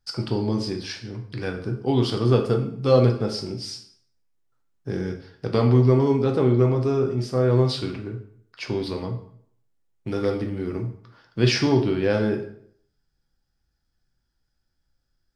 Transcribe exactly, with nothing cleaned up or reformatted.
Sıkıntı olmaz diye düşünüyorum ileride. Olursa da zaten devam etmezsiniz. Ee, ya ben bu uygulamalı zaten uygulamada insan yalan söylüyor çoğu zaman. Neden bilmiyorum. Ve şu oluyor yani